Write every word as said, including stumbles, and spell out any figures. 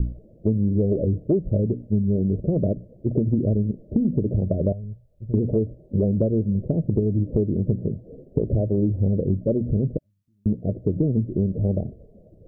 when you roll a force head when you're in this combat, it's going to be adding two to the combat value, which is, of course, one better than the class ability for the infantry. So cavalry have a better chance of doing extra damage in combat.